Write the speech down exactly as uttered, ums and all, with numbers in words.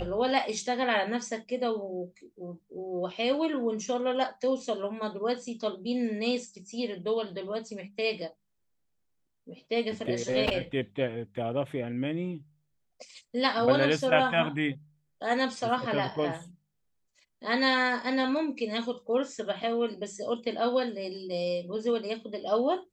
اللي هو لا اشتغل على نفسك كده و- و- وحاول، وان شاء الله لا توصل. هما دلوقتي طالبين ناس كتير، الدول دلوقتي محتاجة محتاجة في انت الاشغال. انت بت- بتعرفي الماني لا هو انا ولا لسه بصراحة، هتاخدي؟ انا لسه بصراحة هتاخدي لا. كورس؟ انا انا ممكن اخد كورس، بحاول، بس قلت الاول ال- جوزي هو اللي ياخد الاول.